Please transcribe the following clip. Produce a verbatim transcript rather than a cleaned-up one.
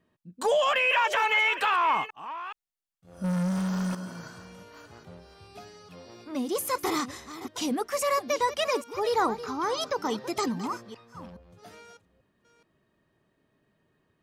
ゴリラじゃねえか。メリッサったらケムクジャラってだけでゴリラを可愛いとか言ってたの？